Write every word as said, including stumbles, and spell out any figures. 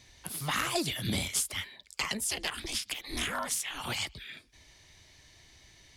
Weidemistern kannst du doch nicht genauso rappen.